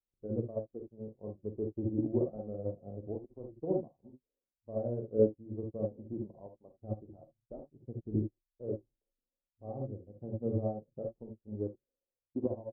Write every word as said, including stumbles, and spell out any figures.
Stelle beitreten und mit der C D U eine, eine große Position machen, weil äh, die sozusagen in diesem Ausmaß fertig hat. Das ist natürlich echt Wahnsinn. Da kann ich nur sagen, das funktioniert überhaupt